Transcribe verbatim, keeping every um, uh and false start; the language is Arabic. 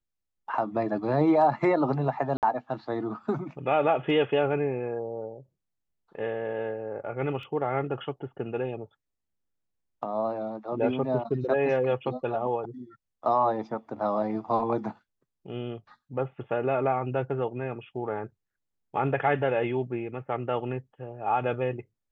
حبيتك، هي هي الاغنيه الوحيده اللي عارفها الفيروز. لا لا، فيها فيها اغاني، آه، اغاني مشهوره. عندك شط اسكندريه مثلا. اه يا ده هو لا، بيقول شط يا شط اسكندريه يا شط اسكندريه. الهوا دي. اه يا شط الهوايب هو ده. امم بس فلا لا، عندها كذا اغنيه مشهوره يعني. وعندك عايده الايوبي مثلا، عندها اغنيه آه، على بالي.